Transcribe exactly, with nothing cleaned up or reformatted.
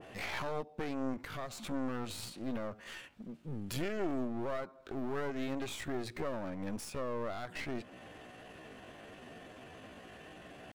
helping customers, you know, do what, where the industry is going. And so actually